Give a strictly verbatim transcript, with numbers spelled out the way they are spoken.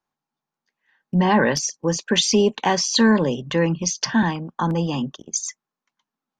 Maris was perceived as surly during his time on the Yankees.